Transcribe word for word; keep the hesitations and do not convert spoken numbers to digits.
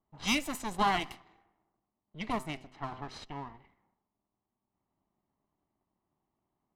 Jesus is like, you guys need to tell her story.